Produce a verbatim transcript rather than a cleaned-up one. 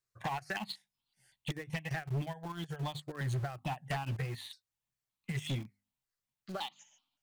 process? Do they tend to have more worries or less worries about that database issue? Less.